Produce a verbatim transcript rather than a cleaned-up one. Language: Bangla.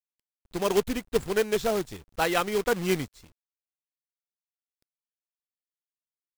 তোমার অতিরিক্ত ফোনের নেশা হয়েছে, তাই আমি ওটা নিয়ে নিচ্ছি।